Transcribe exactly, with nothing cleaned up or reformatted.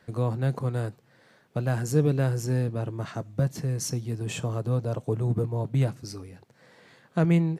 نگاه نکند و لحظه به لحظه بر محبت سید الشهدا در قلوب ما بیفزاید. همین